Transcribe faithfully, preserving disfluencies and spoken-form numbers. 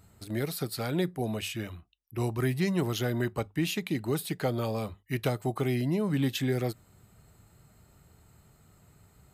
Размер социальной помощи. Добрый день, уважаемые подписчики и гости канала. Итак, в Украине увеличили размер